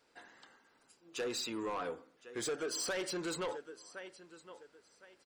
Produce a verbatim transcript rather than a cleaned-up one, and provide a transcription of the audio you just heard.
J C Ryle, who said that Satan does not